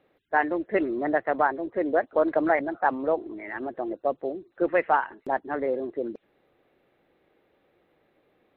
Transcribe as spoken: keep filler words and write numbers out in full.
การลงทุนเงินรัฐบาลลงทุนเบิดผลกำไรมันต่ำลงนี่นะมันต้องปรับปรุงคือไฟฟ้ารัฐเฮาเลยลงทุน